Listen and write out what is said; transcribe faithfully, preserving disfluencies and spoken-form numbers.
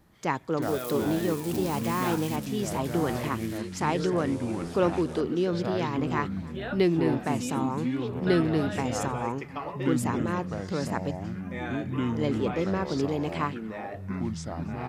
จากกรมอุตุนิยมวิทยาได้นะคะที่สายด่วนค่ะสายด่วนกรมอุตุนิยมวิทยานะคะหนึ่งหนึ่งแปดสองหนึ่งหนึ่งแปดสองคุณสามารถโทรศัพท์ไปรายละเอียดได้มากกว่านี้เลยนะคะคุณสามารถ